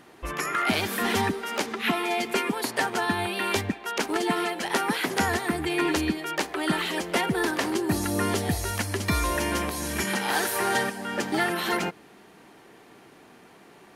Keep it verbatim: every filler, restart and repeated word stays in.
افهم حياتي مش طبيعية ولا هبقى واحدة عادية ولا حتى معقولة أصلا لو حب